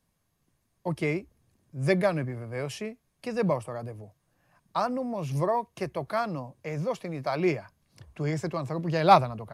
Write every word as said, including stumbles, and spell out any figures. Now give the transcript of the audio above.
Οκ, okay, δεν κάνω επιβεβαίωση και δεν πάω στο ραντεβού. Αν όμως βρω και το κάνω εδώ στην Ιταλία, του ήρθε του ανθρώπου για Ελλάδα να το